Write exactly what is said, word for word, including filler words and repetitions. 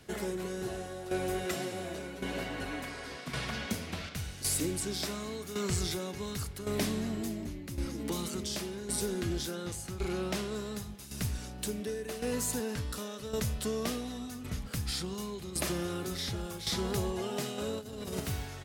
Sensiz жалғыз жабықтым, бақыт жүзін жасырып, түндер есік қағып тұр, жұлдыздар шашылып.